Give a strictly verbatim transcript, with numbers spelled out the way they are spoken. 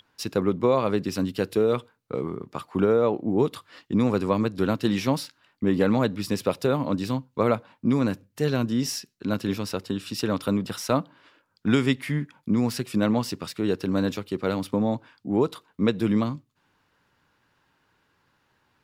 ces tableaux de bord avec des indicateurs euh, par couleur ou autres. Et nous, on va devoir mettre de l'intelligence, mais également être business partner en disant, voilà, nous, on a tel indice, l'intelligence artificielle est en train de nous dire ça. Le vécu, nous, on sait que finalement, c'est parce qu'il y a tel manager qui n'est pas là en ce moment ou autre. Mettre de l'humain.